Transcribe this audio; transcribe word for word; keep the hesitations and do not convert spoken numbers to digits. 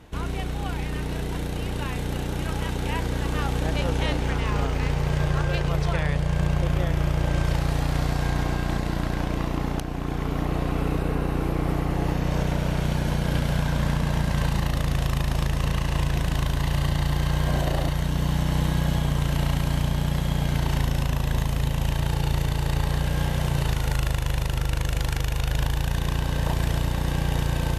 I'll get more, and I'm going to come to you guys, so if you don't have gas in the house, I'll take ten for now, okay? I'll take much, Karen. Take care.